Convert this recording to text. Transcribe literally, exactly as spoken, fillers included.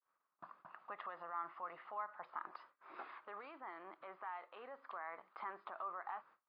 which was around forty-four percent. The reason is that eta squared tends to overestimate